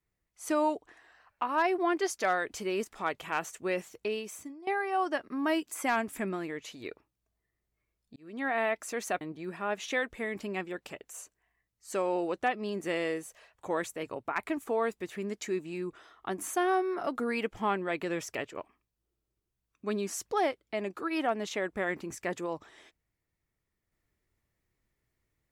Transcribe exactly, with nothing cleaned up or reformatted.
So I want to start today's podcast with a scenario that might sound familiar to you. You and your ex are separate, and you have shared parenting of your kids. So what that means is, of course, they go back and forth between the two of you on some agreed upon regular schedule. When you split and agreed on the shared parenting schedule,